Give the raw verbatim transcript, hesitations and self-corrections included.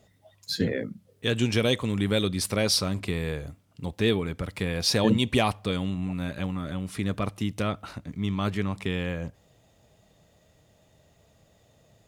Sì. E... e aggiungerei con un livello di stress anche notevole, perché se ogni piatto è un, è un, è un fine partita, mi immagino che